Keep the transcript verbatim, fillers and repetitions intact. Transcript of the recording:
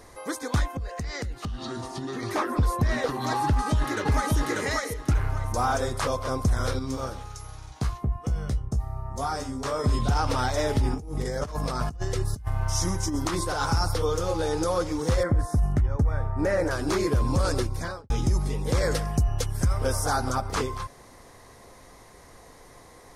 Risk your life on the edge. We come from the stairs. If you won't get a price, you get a price. Why they talk I'm counting money? Why you worried about my every move? Get off my face. Shoot you, reach the hospital and all you hear is, man, I need a money counter, you can hear it. Beside my pit.